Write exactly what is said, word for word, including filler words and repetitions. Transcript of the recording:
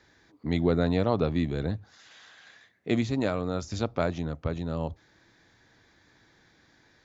mi guadagnerò da vivere? E vi segnalo nella stessa pagina, pagina otto,